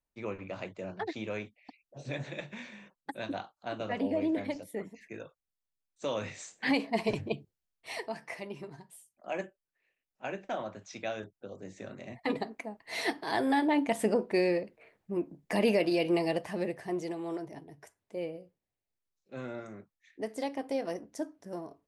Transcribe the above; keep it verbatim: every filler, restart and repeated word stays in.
木ごりが入ってるあの黄色い、なんか、あなたの覚える感じだったんですけど。そうです。はいはい。わかります。あれ、あれとはまた違うってことですよね。なんか、あんななんかすごく、ガリガリやりながら食べる感じのものではなくて、うん。どちらかといえば、ちょっと